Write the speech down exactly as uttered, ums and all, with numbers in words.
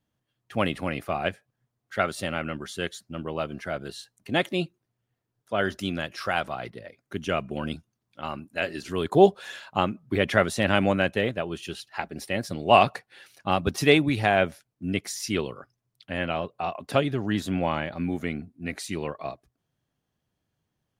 twenty twenty-five. Travis Sanheim, number six. Number eleven, Travis Konechny. Flyers deem that Travi Day. Good job, Borny. Um, that is really cool. Um, we had Travis Sanheim on that day. That was just happenstance and luck. Uh, but today we have Nick Seeler. And I'll, I'll tell you the reason why I'm moving Nick Seeler up.